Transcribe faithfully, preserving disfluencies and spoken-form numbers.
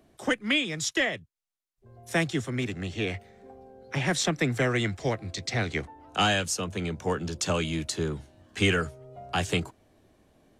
quit me instead. Thank you for meeting me here. I have something very important to tell you. I have something important to tell you, too. Peter, I think